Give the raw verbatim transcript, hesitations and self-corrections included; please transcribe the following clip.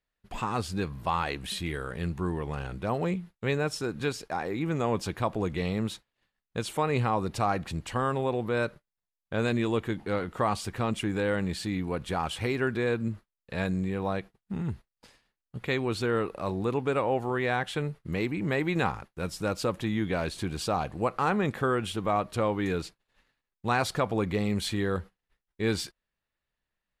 positive vibes here in Brewerland, don't we? I mean, that's a, just, I, even though it's a couple of games, it's funny how the tide can turn a little bit. And then you look a, uh, across the country there and you see what Josh Hader did, and you're like, hmm, okay, was there a little bit of overreaction? Maybe, maybe not. That's that's up to you guys to decide. What I'm encouraged about, Toby, is last couple of games here is